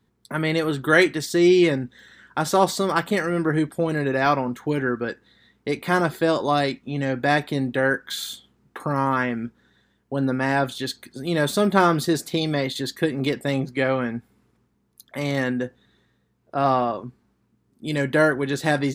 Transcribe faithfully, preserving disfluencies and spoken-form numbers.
I mean, it was great to see, and I saw some, I can't remember who pointed it out on Twitter, but it kind of felt like, you know, back in Dirk's prime when the Mavs just, you know, sometimes his teammates just couldn't get things going. And, uh, you know, Dirk would just have these